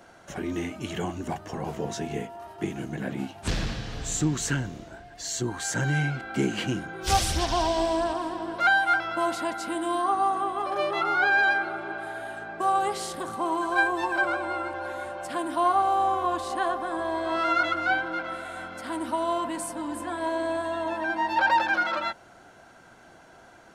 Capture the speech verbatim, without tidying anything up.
آفرین ایران و پرآوازه بین المللی سوسن سوسن دیهیم باشد چنان با عشق خود تنها شوم تنها بسوزم